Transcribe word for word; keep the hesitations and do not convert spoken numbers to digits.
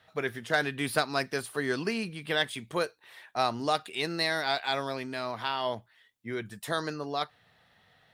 But if you're trying to do something like this for your league, you can actually put um, luck in there. I, I don't really know how you would determine the luck